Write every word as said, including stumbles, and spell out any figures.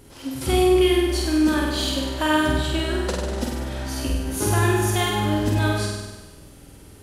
I'm thinking too much about you. See the sunset with no